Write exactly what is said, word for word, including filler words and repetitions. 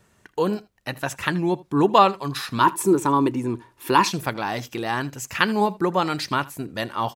Und etwas kann nur blubbern und schmatzen, das haben wir mit diesem Flaschenvergleich gelernt. Das kann nur blubbern und schmatzen, wenn auch